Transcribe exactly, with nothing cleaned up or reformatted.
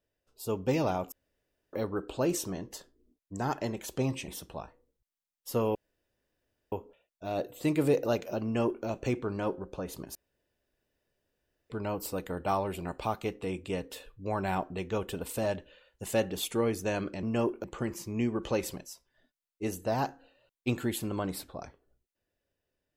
So bailouts are a replacement, not an expansion supply. So uh, think of it like a note, a paper note replacement. Paper notes, like our dollars in our pocket, they get worn out. They go to the Fed. The Fed destroys them, and note prints new replacements. Is that increasing the money supply?